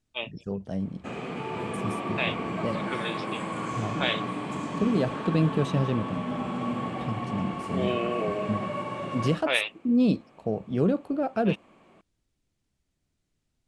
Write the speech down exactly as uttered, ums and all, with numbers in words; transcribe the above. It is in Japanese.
はい。状態にさせていただいて、はい。はい。それでやっと勉強し始めたみたいな感じなんですよね。自発にこう余力がある